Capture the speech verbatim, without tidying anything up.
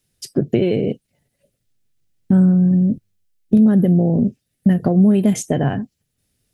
しくて、うん、今でもなんか思い出したら